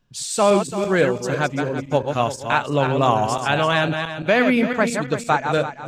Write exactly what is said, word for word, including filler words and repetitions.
So thrilled to have you on the podcast at long last, and I am very impressed with the fact that